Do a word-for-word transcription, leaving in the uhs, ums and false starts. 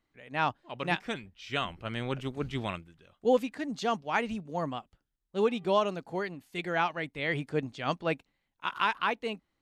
Right now, oh, but now, he couldn't jump. I mean, what did you what did you want him to do? Well, if he couldn't jump, why did he warm up? Like, would he go out on the court and figure out right there he couldn't jump? Like, I, I think